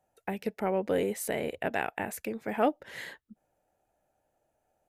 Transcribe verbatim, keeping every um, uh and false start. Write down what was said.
I could probably say about asking for help.